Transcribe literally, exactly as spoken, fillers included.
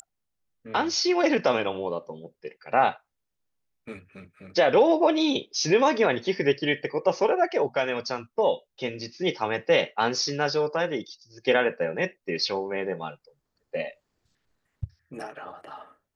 安うん。心を得るためのものだと思ってるから、うん。うん。うん。じゃあ老後に死ぬ間際に寄付できるってことは、それだけお金をちゃんと堅実に貯めて、安心な状態で生き続けられたよねっていう証明でもあると思ってて、なるほど。